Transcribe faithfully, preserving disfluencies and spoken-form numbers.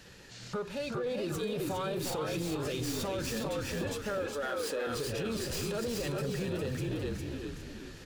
Her pay grade is E five, so she is a sergeant. This paragraph says, Juice studied and competed in